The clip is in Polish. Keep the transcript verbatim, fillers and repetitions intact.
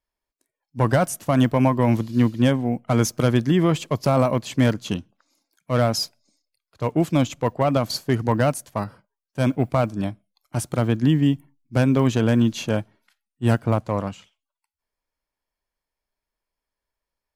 Bogactwa nie pomogą w dniu gniewu, ale sprawiedliwość ocala od śmierci. Oraz kto ufność pokłada w swych bogactwach, ten upadnie, a sprawiedliwi będą zielenić się jak latorośl.